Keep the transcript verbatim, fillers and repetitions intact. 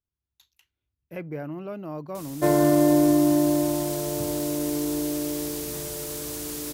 ẹgbẹ̀rún lọ́nà ọgọ́rùn-ún